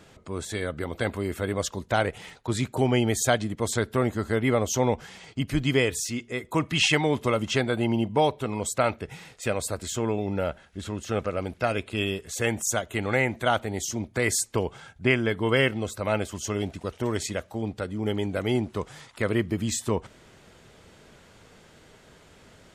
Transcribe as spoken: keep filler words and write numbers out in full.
Se abbiamo tempo vi faremo ascoltare, così come i messaggi di posta elettronico che arrivano sono i più diversi. E colpisce molto la vicenda dei minibot, nonostante siano state solo una risoluzione parlamentare che, senza, che non è entrata in nessun testo del governo. Stamane sul Sole ventiquattro Ore si racconta di un emendamento che avrebbe visto